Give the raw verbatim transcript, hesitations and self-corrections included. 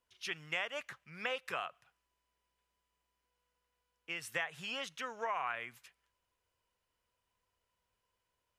genetic makeup is that he is derived